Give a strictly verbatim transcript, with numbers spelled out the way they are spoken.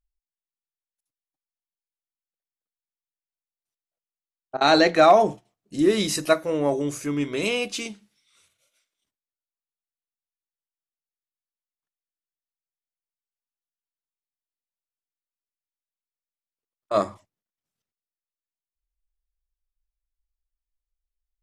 Ah, legal. E aí, você tá com algum filme em mente? Ah,